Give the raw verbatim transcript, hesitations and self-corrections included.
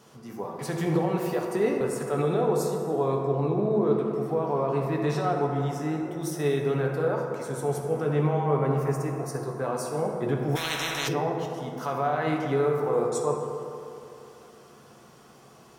d'y voir. C'est une grande fierté, c'est un honneur aussi pour, pour nous de pouvoir arriver déjà à mobiliser tous ces donateurs qui se sont spontanément manifestés pour cette opération et de pouvoir aider des gens qui, qui travaillent, qui œuvrent, soit